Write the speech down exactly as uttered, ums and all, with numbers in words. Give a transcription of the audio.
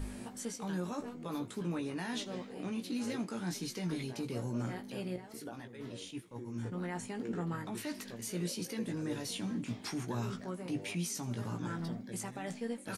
En Europe, pendant tout le Moyen-Âge, on utilisait encore un système hérité des Romains. C'est ce qu'on appelle les chiffres romains. En fait, c'est le système de numération du pouvoir, des puissants de Rome.